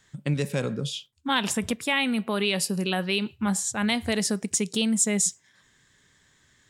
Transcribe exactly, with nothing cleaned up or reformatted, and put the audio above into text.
ενδιαφέροντος. Μάλιστα. Και ποια είναι η πορεία σου, δηλαδή? Μας ανέφερες ότι ξεκίνησες